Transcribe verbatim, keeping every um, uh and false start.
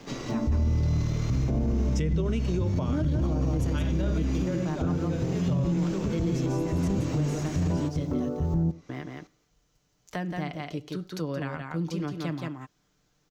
जेतोणीक इहो पाण tant'è che tuttora continua a chiamare